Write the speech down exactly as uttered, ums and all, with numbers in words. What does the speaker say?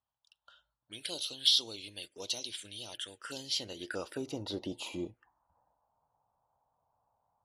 明特村是位于美国加利福尼亚州克恩县的一个非建制地区。